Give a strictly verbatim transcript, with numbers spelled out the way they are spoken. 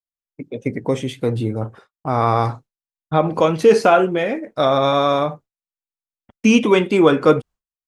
ठीक है ठीक है, कोशिश कीजिएगा। आ, हम कौन से साल में टी ट्वेंटी वर्ल्ड कप